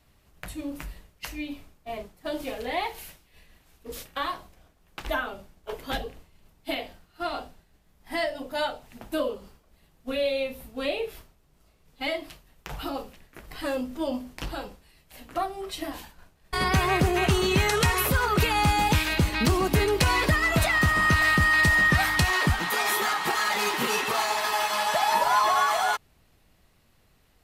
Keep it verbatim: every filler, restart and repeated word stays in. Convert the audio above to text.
two, three, and turn to your left. Look up, down, open, head, huh, head, look up, down, wave, wave, head, pump, pump, boom, pump, buncha.